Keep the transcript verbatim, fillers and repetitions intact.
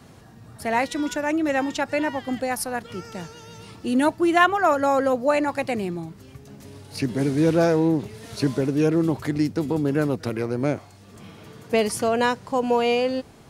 Se le ha hecho mucho daño y me da mucha pena porque es un pedazo de artista. Y no cuidamos lo, lo, lo bueno que tenemos. Si perdiera, un, si perdiera unos kilitos, pues mira, no estaría de más. Personas como él